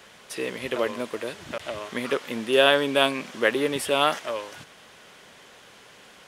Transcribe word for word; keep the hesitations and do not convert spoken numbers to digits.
මෙහෙට වඩිනකොට මෙහෙට ඉන්දියාවේ ඉඳන් වැඩි නිසා